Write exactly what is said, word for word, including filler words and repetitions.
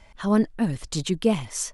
How on earth did you guess?